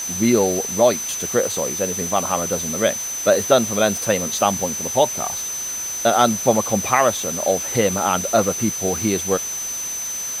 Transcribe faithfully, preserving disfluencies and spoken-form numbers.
real right to criticise anything Van Hammer does in the ring, but it's done from an entertainment standpoint for the podcast, and from a comparison of him and other people he has worked